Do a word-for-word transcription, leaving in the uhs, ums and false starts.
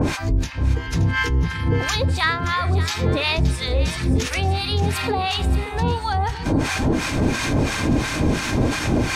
Which I was Texas, prettiest place in the world.